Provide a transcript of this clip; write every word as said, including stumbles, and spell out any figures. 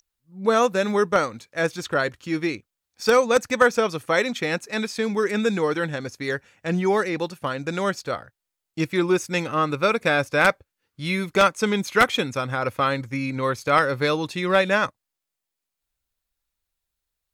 well, then we're boned, as described Q V. So let's give ourselves a fighting chance and assume we're in the Northern Hemisphere and you're able to find the North Star. If you're listening on the Vodacast app, you've got some instructions on how to find the North Star available to you right now.